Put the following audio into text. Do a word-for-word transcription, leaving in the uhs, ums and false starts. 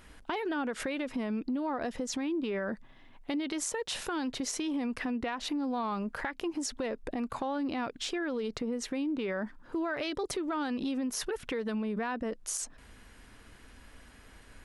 I am not afraid of him, nor of his reindeer, and it is such fun to see him come dashing along, cracking his whip and calling out cheerily to his reindeer, who are able to run even swifter than we rabbits.